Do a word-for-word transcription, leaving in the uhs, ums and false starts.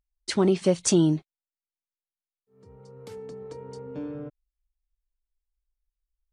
twenty fifteen.